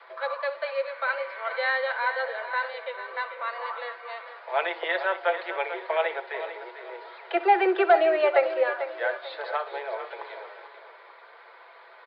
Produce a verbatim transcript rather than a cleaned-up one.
कभी कभी तो ये भी पानी छोड़ जाए, आधा घंटा में एक एक घंटा में पानी निकले इसमें। पानी की ये सब टंकी बन गई पानी करते। कितने दिन की बनी हुई है टंकियाँ? छह सात महीने हो गए टंकी।